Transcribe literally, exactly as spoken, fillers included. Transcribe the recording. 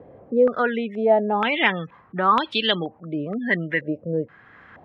Nhưng Olivia nói rằng đó chỉ là một điển hình về việc người